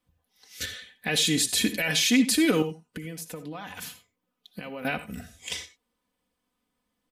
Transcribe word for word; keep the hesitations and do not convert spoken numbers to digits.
As she's t- as she too begins to laugh at what happened.